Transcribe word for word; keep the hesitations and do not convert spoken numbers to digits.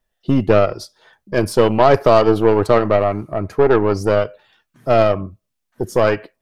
he does. And so my thought is what we're talking about on, on Twitter was that um, it's like